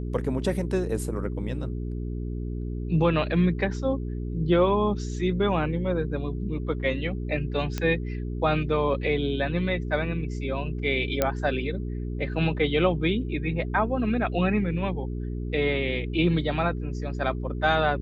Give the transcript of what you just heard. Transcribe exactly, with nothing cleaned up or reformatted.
Porque mucha gente eh, se lo recomiendan. Bueno, en mi caso, yo sí veo anime desde muy, muy pequeño. Entonces, cuando el anime estaba en emisión que iba a salir, es como que yo lo vi y dije, ah, bueno, mira, un anime nuevo. Eh, y me llama la atención, o sea, la portada,